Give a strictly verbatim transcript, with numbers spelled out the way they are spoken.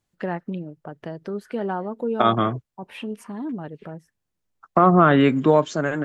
Crack नहीं हो पाता है, तो उसके अलावा कोई हाँ और हाँ। ऑप्शंस हैं हमारे पास? हाँ हाँ, ये एक दो ऑप्शन है